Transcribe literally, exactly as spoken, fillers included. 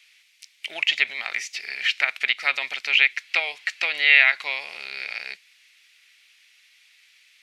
určite by mal ísť štát príkladom, pretože kto, kto nie je ako